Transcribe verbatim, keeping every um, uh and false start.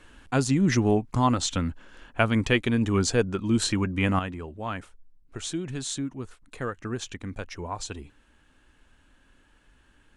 As usual, Coniston, having taken into his head that Lucy would be an ideal wife, pursued his suit with characteristic impetuosity.